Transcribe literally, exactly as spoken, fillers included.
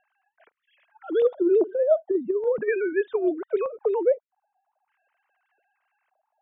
Ja, det är nu vi såg för något.